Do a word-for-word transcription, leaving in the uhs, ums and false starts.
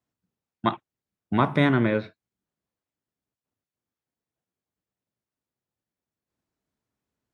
Uma, uma pena mesmo.